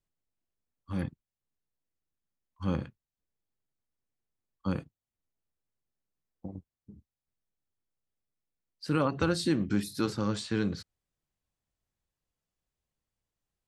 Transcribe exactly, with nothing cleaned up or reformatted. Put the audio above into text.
はい。はい。はい。それは新しい物質を探してるんですか？